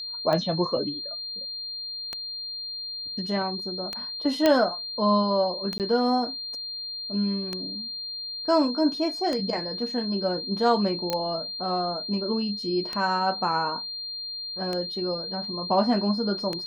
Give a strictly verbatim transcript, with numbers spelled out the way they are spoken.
完全不合理的。对，是这样子的，就是呃，我觉得，嗯，更更贴切的一点的就是那个，你知道美国呃那个路易吉他把呃这个叫什么保险公司的总